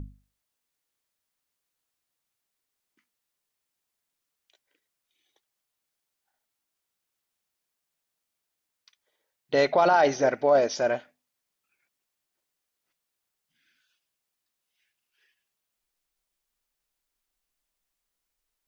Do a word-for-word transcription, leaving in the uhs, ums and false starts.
The Equalizer può essere.